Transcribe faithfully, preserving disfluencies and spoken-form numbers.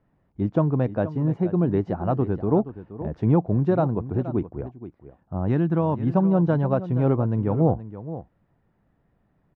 일정 금액까지는 세금을 내지 않아도 되도록 증여 공제라는 것도 해주고 있고요. 아, 예를 들어 미성년 자녀가 증여를 받는 경우